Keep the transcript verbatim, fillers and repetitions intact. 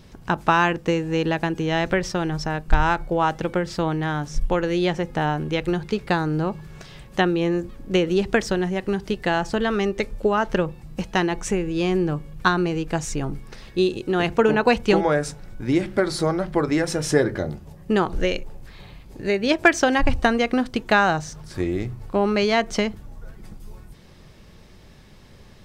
aparte de la cantidad de personas, o sea, cada cuatro personas por día se están diagnosticando, también de diez personas diagnosticadas, solamente cuatro están accediendo a medicación. Y no es por una cuestión... ¿Cómo es? ¿diez personas por día se acercan? No, de, de diez personas que están diagnosticadas sí. con V I H,